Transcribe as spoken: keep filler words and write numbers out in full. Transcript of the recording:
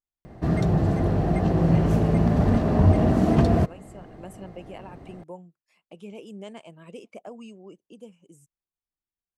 مثلًا باجي ألعب بينج بونج، آجي ألاقي إن أنا أنا عرقت أوي وإيه ده إز